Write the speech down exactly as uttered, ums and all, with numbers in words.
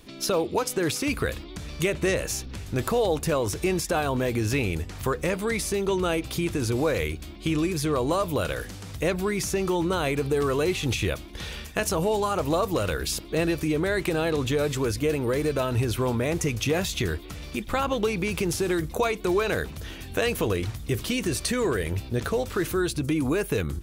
So what's their secret? Get this. Nicole tells InStyle magazine, for every single night Keith is away, he leaves her a love letter. Every single night of their relationship. That's a whole lot of love letters, and if the American Idol judge was getting rated on his romantic gesture, he'd probably be considered quite the winner. Thankfully, if Keith is touring, Nicole prefers to be with him